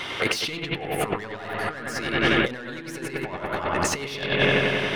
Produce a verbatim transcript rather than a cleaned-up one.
exchangeable for real-life currency, and are used as a form of compensation.